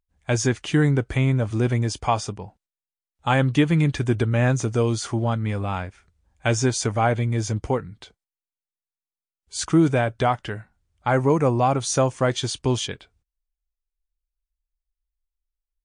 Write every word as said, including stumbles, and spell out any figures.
as if curing the pain of living is possible. I am giving in to the demands of those who want me alive, as if surviving is important. Screw that, doctor. I wrote a lot of self-righteous bullshit.